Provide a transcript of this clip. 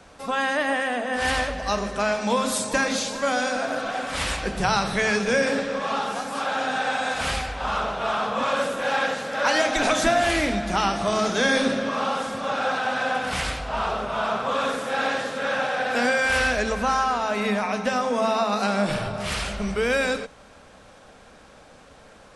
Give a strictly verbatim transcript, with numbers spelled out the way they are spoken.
أرقى مستشفى تاخذ الوصفة، أرقى مستشفى عليك الحسين تاخذ الوصفة، أرقى مستشفى الضايع دواءه